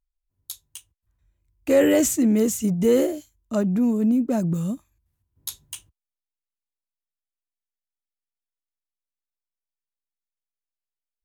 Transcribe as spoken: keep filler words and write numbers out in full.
Kérésìmesì dé, ọdún onígbàgbọ́.